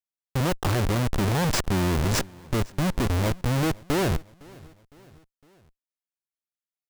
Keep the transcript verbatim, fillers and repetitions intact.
What I want to ask you is, if you could help me with this.